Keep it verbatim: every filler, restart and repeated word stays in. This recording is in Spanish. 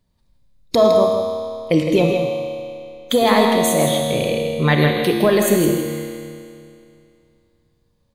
todo el tiempo. ¿Qué hay que hacer, eh, Marion? ¿Cuál es el,